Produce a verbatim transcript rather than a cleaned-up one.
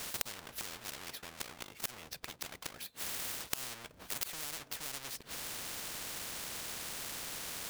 playing the field, at least one way or the other. I mean, it's a pretty dark horse. Um, two out of two out of his